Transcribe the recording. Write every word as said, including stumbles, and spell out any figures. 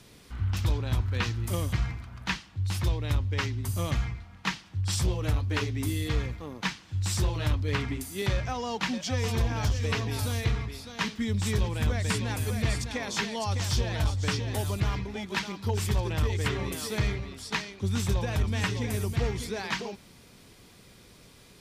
Slow down, baby. Uh. Slow down, baby. Uh. Slow down, baby. Yeah. Uh. Slow down, baby. Yeah, L L Cool J in the house, you know what I'm saying? E P M D in effect, snapping necks, cashing large checks. All non-believers can coach it the dick, you know what I'm saying? Cause this is the Daddy Man King of the Bozak.